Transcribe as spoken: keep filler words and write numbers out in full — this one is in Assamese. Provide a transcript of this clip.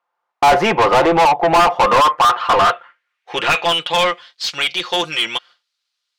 আজি বজালী মহকুমাৰ সদৰ পাঠশালাত সুধাকণ্ঠৰ স্মৃতিসৌধ নিৰ্মাণ